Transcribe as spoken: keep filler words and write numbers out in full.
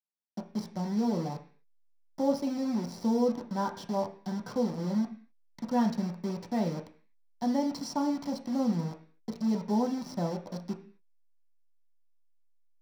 Hispaniola, forcing them with sword, matchlock, and culverin to grant him free trade, and then to sign testimonial that he had borne himself as